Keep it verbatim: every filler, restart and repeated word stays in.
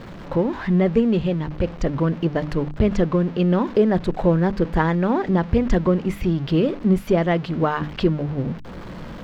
ko na thini hena pentagon ithatu. Pentagon ino ina tukona tutano na pentagon ici ingi ni cia rangi wa kimuhu.